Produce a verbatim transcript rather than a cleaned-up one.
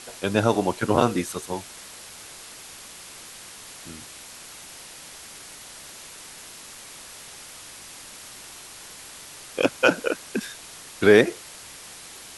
연애하고 뭐 결혼하는 데 있어서. 음. 그래?